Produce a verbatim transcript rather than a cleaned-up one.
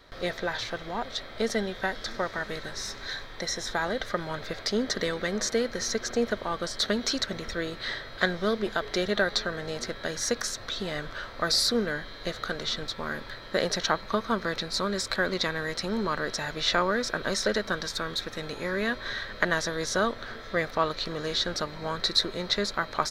A flash flood watch is in effect for Barbados. This is valid from one fifteen today, Wednesday, the sixteenth of August twenty twenty-three, and will be updated or terminated by six p m or sooner if conditions warrant. The Intertropical Convergence Zone is currently generating moderate to heavy showers and isolated thunderstorms within the area, and as a result, rainfall accumulations of one to two inches are possible.